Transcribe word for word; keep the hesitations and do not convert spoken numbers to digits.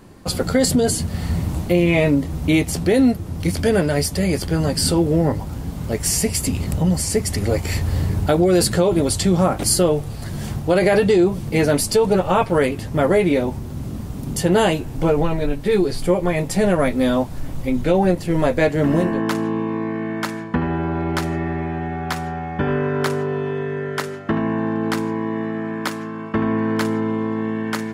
For Christmas, and it's been it's been a nice day. It's been like so warm, like sixty, almost sixty. Like I wore this coat and it was too hot. So what I got to do is I'm still going to operate my radio tonight, but what I'm going to do is throw up my antenna right now and go in through my bedroom window.